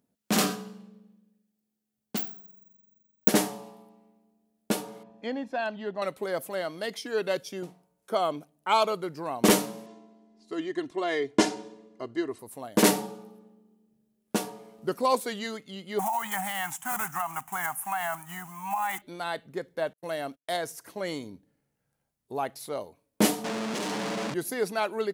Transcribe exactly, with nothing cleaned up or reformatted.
Anytime you're going to play a flair, make sure that you come out of the drum so you can play a beautiful flair. The closer you, you, you hold your hands to the drum to play a flam, you might not get that flam as clean like so. You see, it's not really